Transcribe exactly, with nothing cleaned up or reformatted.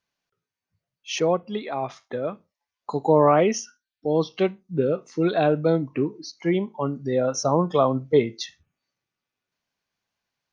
Shortly after, Cocorice posted the full album to stream on their SoundCloud page.